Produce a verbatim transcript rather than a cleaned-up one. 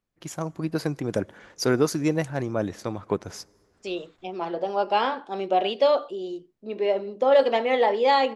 quizás un poquito sentimental, sobre todo si tienes animales o mascotas. Sí, es más, lo tengo acá, a mi perrito, y mi pe- todo lo que me amó en la vida